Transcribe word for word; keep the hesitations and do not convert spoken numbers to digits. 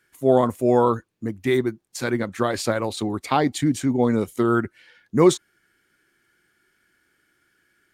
four on four. McDavid setting up Draisaitl. So we're tied two two going to the third. No